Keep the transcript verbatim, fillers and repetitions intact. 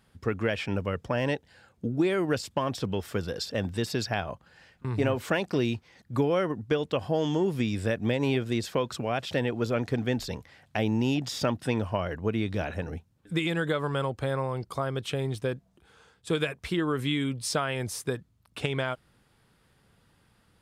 progression of our planet. We're responsible for this, and this is how. Mm-hmm. You know, frankly, Gore built a whole movie that many of these folks watched, and it was unconvincing. I need something hard. What do you got, Henry? The Intergovernmental Panel on Climate Change, that so that peer-reviewed science that came out